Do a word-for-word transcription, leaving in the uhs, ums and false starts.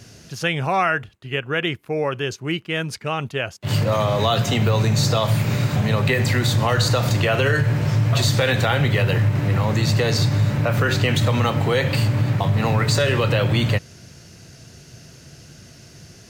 to sing hard to get ready for this weekend's contest. Uh, a lot of team building stuff, you know, getting through some hard stuff together, just spending time together. You know, these guys, that first game's coming up quick. Um, you know, we're excited about that weekend.